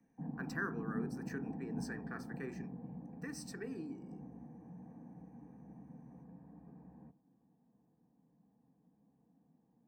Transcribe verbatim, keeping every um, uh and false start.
and terrible roads that shouldn't be in the same classification. This, to me...